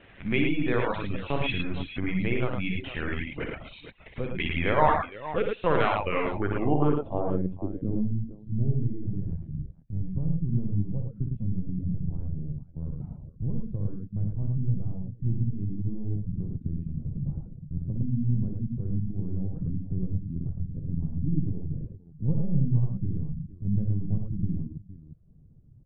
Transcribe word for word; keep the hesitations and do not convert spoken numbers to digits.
Maybe there are some assumptions that we may not need to carry with us, but maybe there are. Let's start out, though, with a little bit of time to film more negative reactions and try to remember what Christianity and the Bible are about. I want to start by talking about taking a literal interpretation of the Bible. And some of you might be starting to worry already, so let me see if I can set your mind at ease a little bit. What I am not doing, and never want to do,